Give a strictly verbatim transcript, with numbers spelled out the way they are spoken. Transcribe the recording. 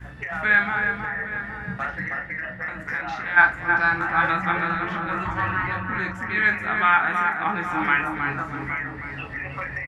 Scherz und dann kam das war schon eine super coole Experience, aber es ist auch nicht so meins, meins.